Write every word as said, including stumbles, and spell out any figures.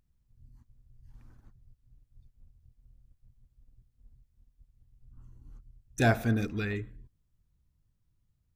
Definitely.